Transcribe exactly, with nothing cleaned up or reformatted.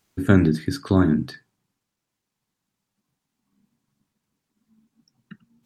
defended his client.